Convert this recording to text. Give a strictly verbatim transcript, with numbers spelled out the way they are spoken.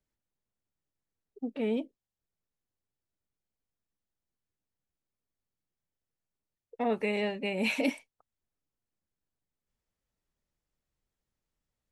Ok. Ok, ok.